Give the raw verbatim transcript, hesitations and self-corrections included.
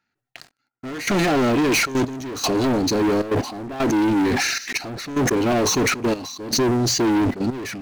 而剩下的列车根据合同则由庞巴迪与长风轨道客车的合资公司于国内生